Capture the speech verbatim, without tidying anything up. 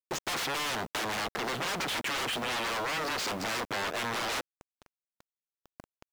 Stuff man coming up, because maybe the situation here, you know, run this example and you're like,